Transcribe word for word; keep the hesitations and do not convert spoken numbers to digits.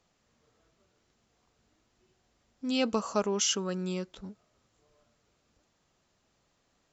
неба хорошего нету